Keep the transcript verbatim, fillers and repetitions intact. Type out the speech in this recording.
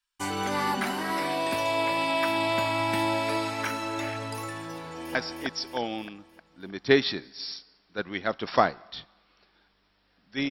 Has its own limitations that we have to fight. The